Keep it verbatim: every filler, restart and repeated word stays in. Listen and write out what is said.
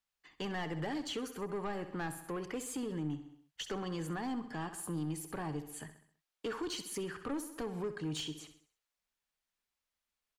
Иногда чувства бывают настолько сильными, что мы не знаем, как с ними справиться. И хочется их просто выключить.